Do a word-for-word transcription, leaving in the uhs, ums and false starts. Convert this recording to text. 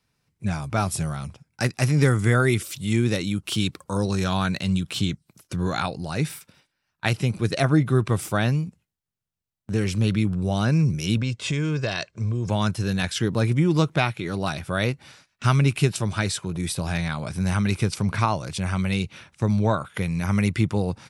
No, bouncing around. I, I think there are very few that you keep early on and you keep throughout life. I think with every group of friends, there's maybe one, maybe two that move on to the next group. Like if you look back at your life, right? How many kids from high school do you still hang out with? And how many kids from college? And how many from work? And how many people